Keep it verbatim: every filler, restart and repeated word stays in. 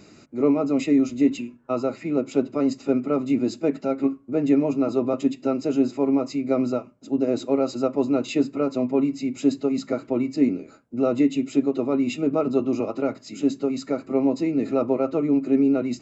Gromadzą się już dzieci, a za chwilę przed państwem prawdziwy spektakl. Będzie można zobaczyć tancerzy z formacji Gamza, z U D S oraz zapoznać się z pracą policji przy stoiskach policyjnych. Dla dzieci przygotowaliśmy bardzo dużo atrakcji. Przy stoiskach promocyjnych Laboratorium Kryminalistyczne